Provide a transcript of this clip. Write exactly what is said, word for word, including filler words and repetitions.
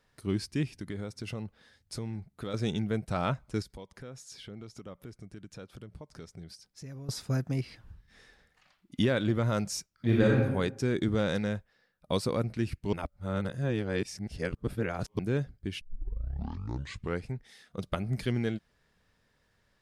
grüß dich. Du gehörst ja schon zum quasi Inventar des Podcasts. Schön, dass du da bist und dir die Zeit für den Podcast nimmst. Servus, freut mich. Ja, lieber Hans, wir werden heute über eine außerordentlich sprechen und Bandenkriminalität